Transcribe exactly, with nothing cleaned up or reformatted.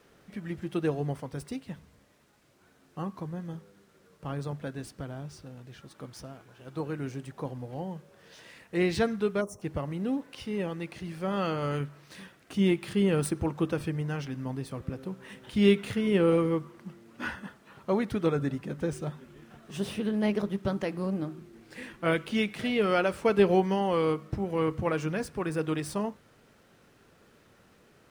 Il publie plutôt des romans fantastiques. Hein, quand même. Hein. Par exemple, Hades Palace, euh, des choses comme ça. J'ai adoré Le Jeu du Cormoran. Et Jeanne de Batz, qui est parmi nous, qui est un écrivain euh, qui écrit, euh, c'est pour le quota féminin, je l'ai demandé sur le plateau, qui écrit... Euh... ah oui, tout dans la délicatesse. Hein. Je suis le nègre du Pentagone. Euh, qui écrit euh, à la fois des romans euh, pour, euh, pour la jeunesse, pour les adolescents,